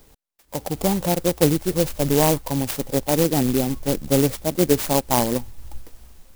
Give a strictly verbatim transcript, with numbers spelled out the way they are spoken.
Ocupó un cargo político estadual como secretario de Ambiente del estado de São Paulo.